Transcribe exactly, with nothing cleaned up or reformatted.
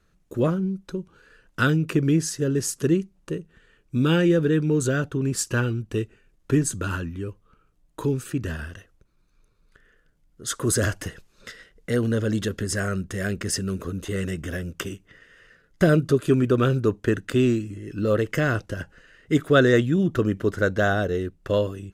quanto, anche messi alle strette, mai avremmo osato un istante, per sbaglio, confidare. Scusate, è una valigia pesante, anche se non contiene granché, tanto che io mi domando perché l'ho recata e quale aiuto mi potrà dare poi.